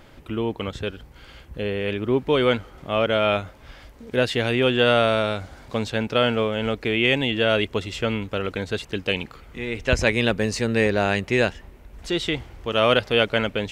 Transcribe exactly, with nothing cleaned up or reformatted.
el club, conocer eh, el grupo y bueno, ahora gracias a Dios ya concentrado en lo, en lo que viene y ya a disposición para lo que necesite el técnico. ¿Estás aquí en la pensión de la entidad? Sí, sí, por ahora estoy acá en la pensión.